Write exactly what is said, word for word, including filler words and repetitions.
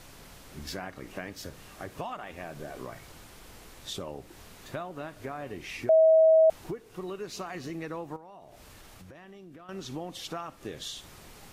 Exactly, thanks. I thought I had that right. So, tell that guy to shut up. Quit politicizing it overall. Banning guns won't stop this.